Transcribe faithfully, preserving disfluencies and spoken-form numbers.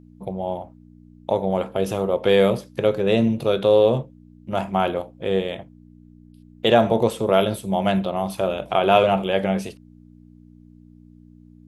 como, o como los países europeos, creo que dentro de todo no es malo. Eh, era un poco surreal en su momento, ¿no? O sea, hablaba de una realidad que no existía.